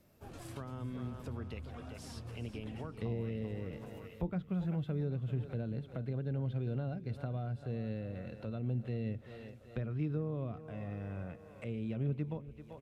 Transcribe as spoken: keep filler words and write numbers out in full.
Eh, pocas cosas hemos sabido de José Luis Perales, prácticamente no hemos sabido nada, que estabas eh, totalmente perdido eh, y al mismo tiempo